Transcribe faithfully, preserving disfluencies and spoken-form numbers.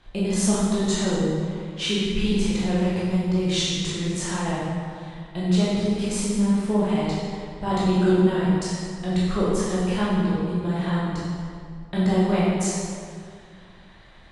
In a softer tone, she repeated her recommendation to retire, and gently kissing my forehead, bade me good night, and put her candle in my hand, and I went.